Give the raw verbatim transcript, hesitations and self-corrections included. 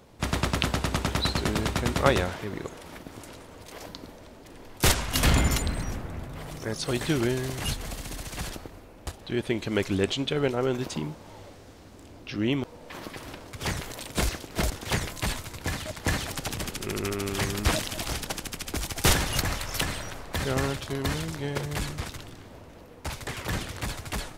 Ah yeah, here we go. That's how you do it. Do you think you can make legendary when I'm in the team? Dream. Mm. Got him again.